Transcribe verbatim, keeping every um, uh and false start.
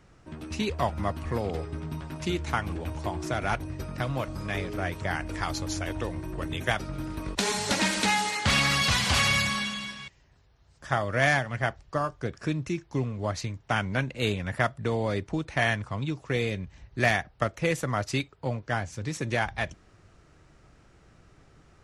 ที่ออกมาโผล่ที่ทางหลวงของสหรัฐทั้งหมดในรายการข่าวสดสายตรงวันนี้ครับข่าวแรกนะครับก็เกิดขึ้นที่กรุงวอชิงตันนั่นเองนะครับโดยผู้แทนของยูเครนและประเทศสมาชิกองค์การสนธิสัญญาแอต